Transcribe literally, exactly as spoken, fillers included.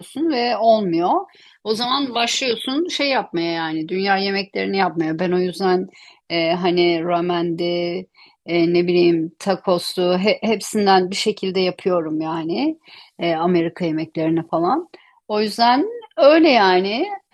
ve olmuyor. O zaman başlıyorsun şey yapmaya, yani dünya yemeklerini yapmaya. Ben o yüzden e, hani ramendi, e, ne bileyim tacosu, he- hepsinden bir şekilde yapıyorum yani. E, Amerika yemeklerini falan. O yüzden öyle yani.